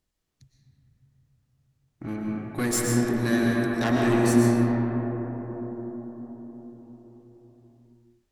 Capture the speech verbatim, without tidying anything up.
آه، كويس الحمد لله. انت عامل ايه يا يوسف؟